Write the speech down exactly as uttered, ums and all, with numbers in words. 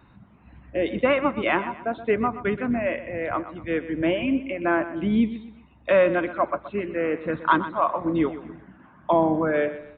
I dag, hvor vi er her, der stemmer briterne, om de vil remain eller leave, når det kommer til, til os andre og unionen. Og